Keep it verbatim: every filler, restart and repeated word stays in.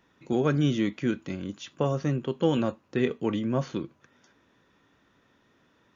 降が にじゅうきゅうてんいちパーセント となっております。